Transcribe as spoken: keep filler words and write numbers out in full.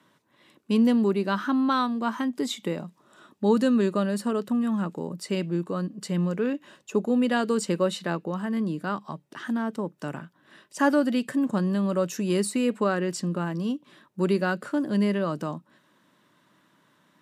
믿는 무리가 한 마음과 한 뜻이 되어 모든 물건을 서로 통용하고 제 물건, 재물을 조금이라도 제 것이라고 하는 이가 없, 하나도 없더라. 사도들이 큰 권능으로 주 예수의 부활을 증거하니 무리가 큰 은혜를 얻어